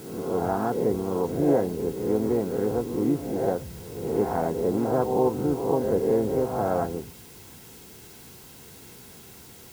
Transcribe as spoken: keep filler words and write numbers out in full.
La tecnología en gestión de empresas turísticas se caracteriza por sus competencias para la gestión